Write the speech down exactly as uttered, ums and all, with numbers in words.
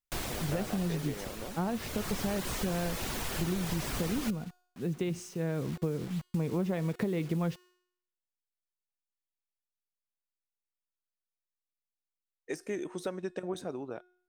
обязательно видеть. А что касается э, религии и социализма, здесь э, вы, мои уважаемые коллеги, можете... Es que justamente tengo esa duda.